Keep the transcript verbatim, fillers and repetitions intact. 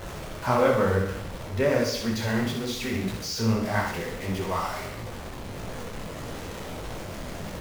However, Des returned to the street soon after in July.